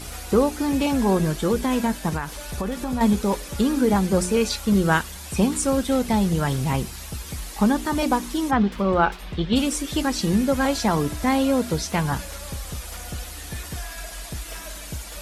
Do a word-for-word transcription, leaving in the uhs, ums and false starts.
同訓連合の状態だったが、ポルトガルとイングランド正式には戦争状態にはいない。このためバッキンガム公はイギリス東インド会社を訴えようとしたが、